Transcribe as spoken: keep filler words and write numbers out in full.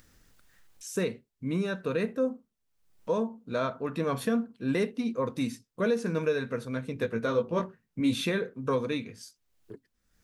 C. Mia Toretto. O la última opción, Leti Ortiz. ¿Cuál es el nombre del personaje interpretado por Michelle Rodríguez?